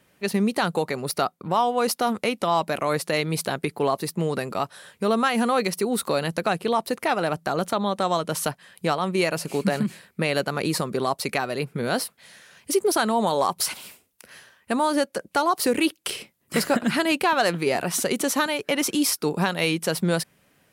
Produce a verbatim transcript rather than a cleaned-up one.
Jos mitään kokemusta vauvoista, ei taaperoista, ei mistään pikkulapsista muutenkaan, jolla mä ihan oikeasti uskoin, että kaikki lapset kävelevät tällä samalla tavalla tässä jalan vieressä, kuten meillä tämä isompi lapsi käveli myös. Ja sitten mä sain oman lapseni. Ja mä olisin, että tämä lapsi on rikki, koska hän ei kävele vieressä. Itse asiassa hän ei edes istu, hän ei itse asiassa myös